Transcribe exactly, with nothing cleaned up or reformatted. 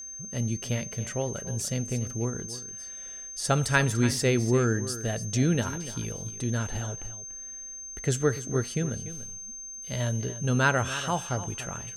and you can't control it. And the same thing with words. Sometimes we say words that do not heal, do not help, because we're we're human. And no matter how hard we try,